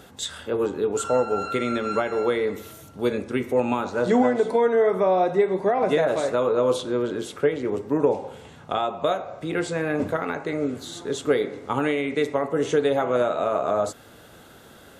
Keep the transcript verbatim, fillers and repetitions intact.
It was it was horrible getting them right away within three four months. That's, you were that's, in the corner of uh, Diego Corrales. Yes, that, fight. that was that was it was it's crazy. It was brutal. Uh, but Peterson and Khan, I think it's, it's great. one hundred eighty days, but I'm pretty sure they have a. a, a